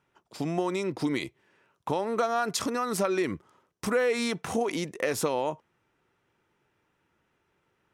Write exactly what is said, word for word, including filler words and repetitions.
굿모닝 구미, 건강한 천연살림 프레이 포잇에서